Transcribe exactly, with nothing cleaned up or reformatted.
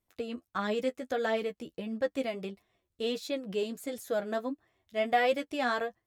team ആയിരത്തിതൊള്ളായിരത്തിഎൺപത്തിരണ്ടിൽ Asian ഗെയിംസിൽ സ്വർണവും രണ്ടായിരത്തിആറ്